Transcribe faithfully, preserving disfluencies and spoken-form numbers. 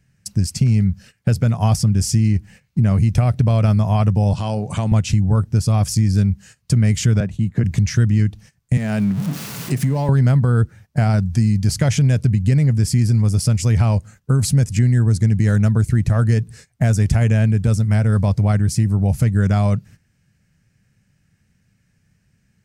this team has been awesome to see. You know, he talked about on the Audible how how much he worked this offseason to make sure that he could contribute. And if you all remember, uh, the discussion at the beginning of the season was essentially how Irv Smith Junior was going to be our number three target as a tight end. It doesn't matter about the wide receiver. We'll figure it out.